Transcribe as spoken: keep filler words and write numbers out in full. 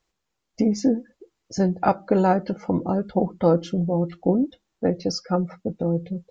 Diese sind abgeleitet vom althochdeutschen Wort "gund", welches Kampf bedeutet.